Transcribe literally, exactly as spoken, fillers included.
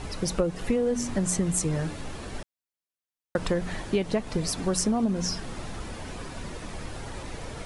It was both fearless and sincere. The adjectives were synonymous.